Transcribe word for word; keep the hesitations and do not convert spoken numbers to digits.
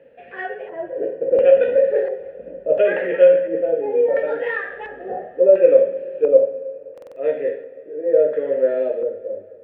चलो चलो आगे